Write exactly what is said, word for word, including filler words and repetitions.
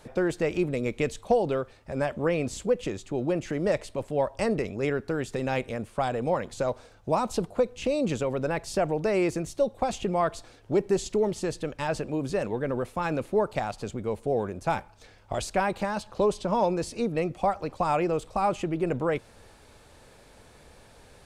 Thursday evening, it gets colder and that rain switches to a wintry mix before ending later Thursday night and Friday morning. So lots of quick changes over the next several days and still question marks with this storm system as it moves in. We're going to refine the forecast as we go forward in time. Our Skycast close to home this evening, partly cloudy. Those clouds should begin to break.